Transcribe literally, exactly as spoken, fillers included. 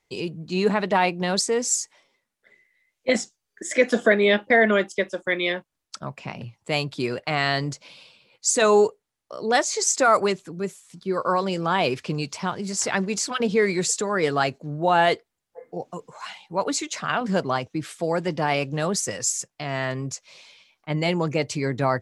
Do you have a diagnosis? Yes, schizophrenia, paranoid schizophrenia. Okay, thank you. And so let's just start with, with your early life. Can you tell, just, we just want to hear your story. Like what, what was your childhood like before the diagnosis? And, and then we'll get to your dark